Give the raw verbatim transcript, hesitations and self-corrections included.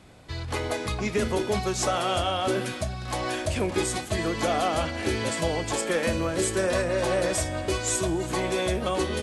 Y debo confesar que aunque he sufrido ya las noches que no estés, sufriré aún.